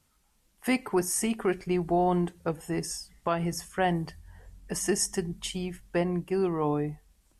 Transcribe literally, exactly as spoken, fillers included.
Vic was secretly warned of this by his friend, Assistant Chief Ben Gilroy.